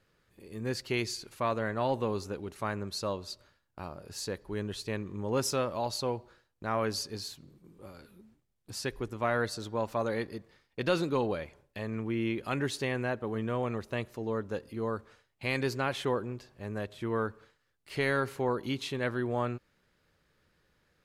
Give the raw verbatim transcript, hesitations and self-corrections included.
In this case, Father, and all those that would find themselves uh, sick. We understand Melissa also now is is uh, sick with the virus as well. Father, it, it, it doesn't go away, and we understand that, but we know and we're thankful, Lord, that your hand is not shortened and that your care for each and every one